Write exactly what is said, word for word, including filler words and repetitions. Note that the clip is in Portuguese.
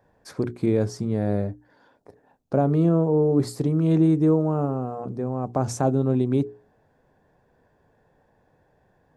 porque assim é, para mim o, o streaming ele deu uma deu uma passada no limite